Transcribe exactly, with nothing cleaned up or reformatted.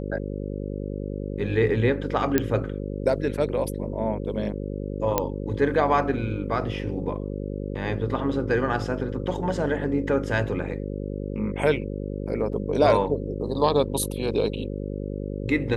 اللي اللي هي بتطلع قبل الفجر. ده قبل الفجر اصلا، اه تمام. اه، وترجع بعد ال... بعد الشروق بقى. يعني بتطلع مثلا تقريبا على الساعه تلاتة، بتاخد مثلا الرحله دي ثلاث ساعات ولا حاجه. مم، حلو. حلو. طب لا، اه، الواحد هيتبسط فيها دي اكيد. جدا.